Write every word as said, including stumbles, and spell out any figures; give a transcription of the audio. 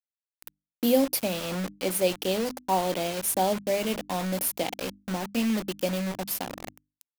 Beltane is a Gaelic holiday celebrated on this day, marking the beginning of summer.